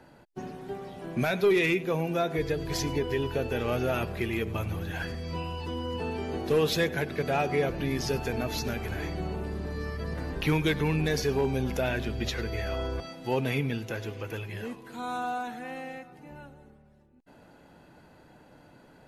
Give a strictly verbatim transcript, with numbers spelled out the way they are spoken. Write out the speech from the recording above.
मैं तो यही कहूंगा कि जब किसी के दिल का दरवाजा आपके लिए बंद हो जाए तो उसे खटखटा के अपनी इज्जत नफ्स ना गिराए, क्योंकि ढूंढने से वो मिलता है जो बिछड़ गया हो, वो नहीं मिलता जो बदल गया हो।